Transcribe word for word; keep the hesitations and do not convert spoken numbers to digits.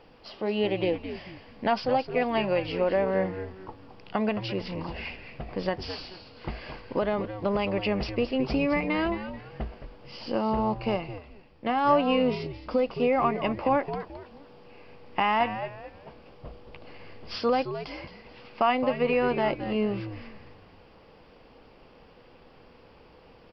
It's for you to do. Now select your language, whatever. I'm gonna choose English, because that's what I'm, the language I'm speaking to you right now. So, okay. Now you click here on import, add, select, find the video that you've